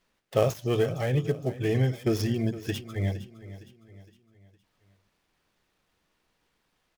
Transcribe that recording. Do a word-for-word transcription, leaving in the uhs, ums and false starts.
Das würde einige Probleme für Sie mit sich bringen.